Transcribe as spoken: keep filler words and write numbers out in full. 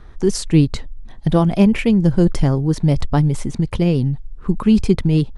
the street, and on entering the hotel was met by Missus McLean, who greeted me